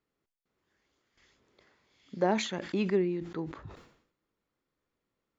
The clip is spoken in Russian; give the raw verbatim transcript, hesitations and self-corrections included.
даша игры ютуб